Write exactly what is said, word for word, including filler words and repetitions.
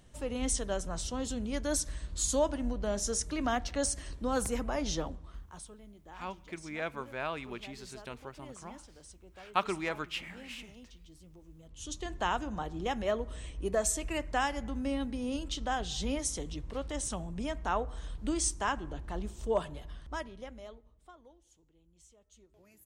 Conferência das Nações Unidas sobre Mudanças Climáticas no Azerbaijão. How could we ever value what Jesus has done for us on the cross? How could we ever cherish it? Desenvolvimento Sustentável, Marília Mello, e da secretária do Meio Ambiente da Agência de Proteção Ambiental do Estado da Califórnia. Marília Mello falou sobre a iniciativa.